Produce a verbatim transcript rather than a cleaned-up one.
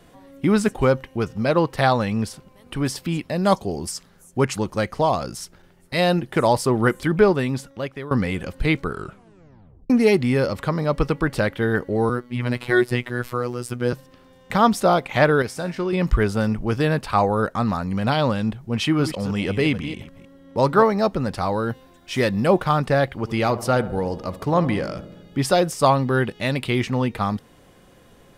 He was equipped with metal talons to his feet and knuckles, which looked like claws, and could also rip through buildings like they were made of paper. The idea of coming up with a protector or even a caretaker for Elizabeth, Comstock had her essentially imprisoned within a tower on Monument Island when she was only a baby. While growing up in the tower, she had no contact with the outside world of Columbia, besides Songbird and occasionally Comstock.